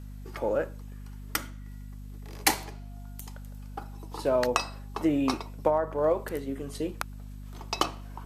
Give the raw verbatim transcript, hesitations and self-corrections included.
pull it. So the bar broke, as you can see.